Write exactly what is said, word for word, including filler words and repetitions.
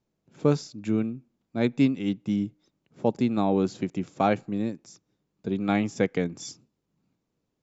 first June nineteen eighty, fourteen hours fifty five minutes thirty nine seconds